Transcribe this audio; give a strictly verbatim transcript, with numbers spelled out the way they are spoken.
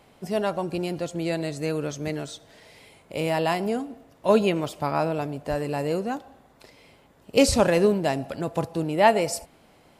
Funciona con quinientos millones de euros menos eh, al año. Hoy hemos pagado la mitad de la deuda. Eso redunda en oportunidades